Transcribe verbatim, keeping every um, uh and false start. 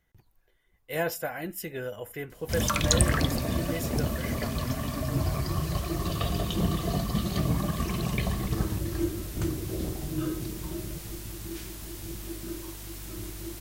Er ist der einzige, auf dem professionell und regelmäßiger Fischfang